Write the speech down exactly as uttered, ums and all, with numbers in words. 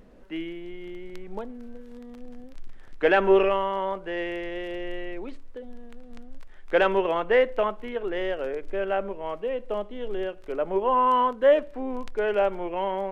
Que l'amour rendait, oui, que l'amour rendait en tire l'air, que l'amour rendait en tire l'air, que l'amour rendait fou, que l'amour rendait